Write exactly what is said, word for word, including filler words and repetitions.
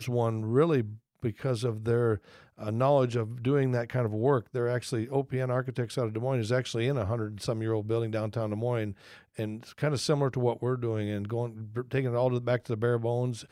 one really because of their uh, knowledge of doing that kind of work. They're actually, O P N Architects out of Des Moines is actually in a hundred-some-year-old building downtown Des Moines, and it's kind of similar to what we're doing and going, taking it all to, back to the bare bones,